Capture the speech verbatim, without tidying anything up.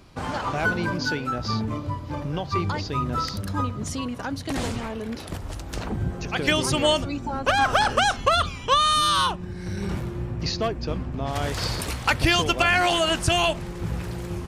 No. They haven't even seen us. Not even I seen us. Can't even see anything. I'm just going to go on the island. Just I killed someone! You sniped him. Nice. I killed the barrel at the top!